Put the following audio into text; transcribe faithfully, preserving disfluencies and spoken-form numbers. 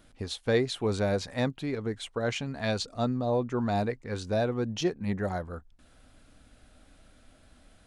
His face was as empty of expression, as unmelodramatic as that of a jitney driver.